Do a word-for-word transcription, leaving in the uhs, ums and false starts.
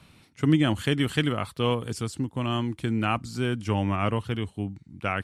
چون میگم خیلی خیلی وقتا احساس میکنم که نبض جامعه رو خیلی خوب درک